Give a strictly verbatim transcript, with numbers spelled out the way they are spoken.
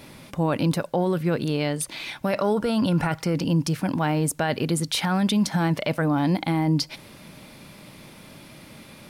Pour it into all of your ears. We're all being impacted in different ways, but it is a challenging time for everyone, and